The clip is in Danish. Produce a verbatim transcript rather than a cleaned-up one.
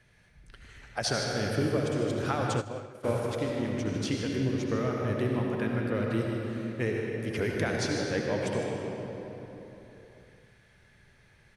Altså, Fødevarestyrelsen har jo taget højde for forskellige eventualiteter. Det må du spørge dem om, hvordan man gør det. Vi kan jo ikke garantere, at der ikke opstår